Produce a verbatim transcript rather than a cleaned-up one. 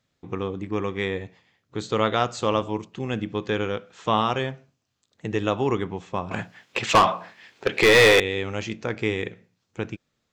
quello- di quello che questo ragazzo ha la fortuna di poter fare e del lavoro che può fare, che fa, perché è una città che praticamente